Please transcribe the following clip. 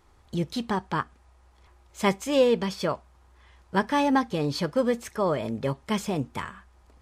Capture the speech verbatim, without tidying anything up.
ゆきパパ。撮影場所、和歌山県植物公園緑化センター。